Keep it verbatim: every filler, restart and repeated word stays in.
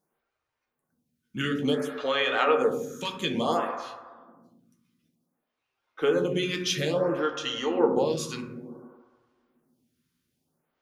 New York Knicks playing out of their fucking minds. Could end up being a challenger to your Boston.